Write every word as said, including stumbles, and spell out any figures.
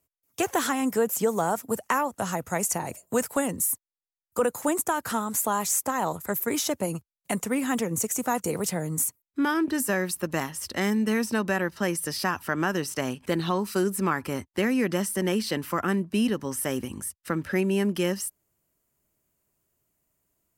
Get the high-end goods you'll love without the high price tag with Quince. Go to quince.com slash style for free shipping and three sixty-five day returns. Mom deserves the best, and there's no better place to shop for Mother's Day than Whole Foods Market. They're your destination for unbeatable savings, from premium gifts